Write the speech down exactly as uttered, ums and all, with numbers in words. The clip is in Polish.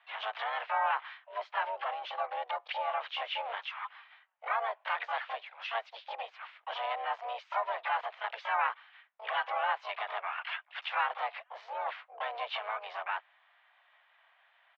że trener Wola wystawił Garrincha do gry dopiero w trzecim meczu. Nawet tak zachwycił szwedzkich kibiców, że jedna z miejscowych gazet napisała: gratulacje, Göteborg. W czwartek znów będziecie mogli zobaczyć.